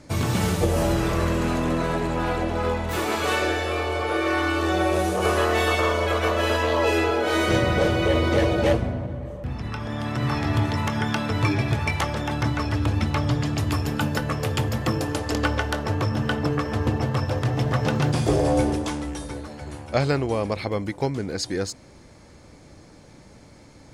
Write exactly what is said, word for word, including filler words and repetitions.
أهلا ومرحبا بكم من إس بي إس.